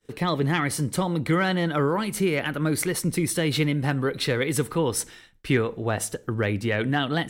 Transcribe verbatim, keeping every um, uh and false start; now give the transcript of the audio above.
Calvin Harris and Tom Grennan are right here at the most listened to station in Pembrokeshire. It is, of course, Pure West Radio. Now, let's